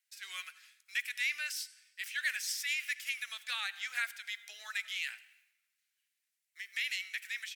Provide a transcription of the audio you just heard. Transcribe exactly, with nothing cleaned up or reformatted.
to him, Nicodemus, if you're going to see the kingdom of God, you have to be born again. Meaning, Nicodemus,